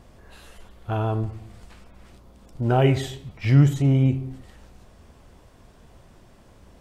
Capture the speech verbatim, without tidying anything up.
Um, nice, juicy,